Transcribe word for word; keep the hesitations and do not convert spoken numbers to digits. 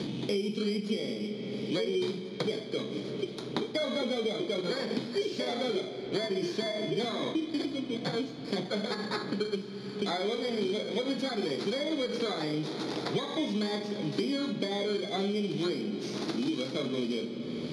A three K. Ready, get go. Go, go, go, go, go, go. Ready, set, go, go. Ready, set, go. Alright, what are we, what are we trying today? Today we're trying Waffles Max Beer Battered Onion Rings. Ooh, that sounds really good.